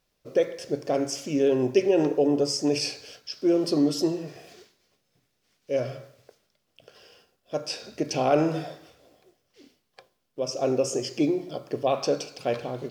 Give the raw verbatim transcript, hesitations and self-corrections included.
bedeckt mit ganz vielen Dingen, um das nicht spüren zu müssen. Er hat getan, was anders nicht ging, hat gewartet, drei Tage